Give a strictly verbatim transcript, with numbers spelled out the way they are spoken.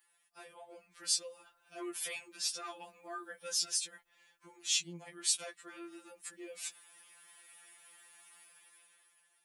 I own Priscilla. I would fain bestow on Margaret a sister, whom she might respect rather than forgive.